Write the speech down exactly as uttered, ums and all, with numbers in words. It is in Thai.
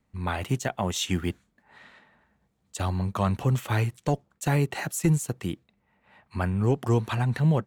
หมายที่จะเอาชีวิตเจ้ามังกรพ่นไฟตกใจแทบสิ้นสติมันรวบรวมพลังทั้งหมด